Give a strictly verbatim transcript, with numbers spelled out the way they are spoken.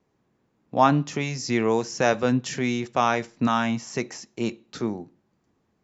one three zero seven three five nine six eight two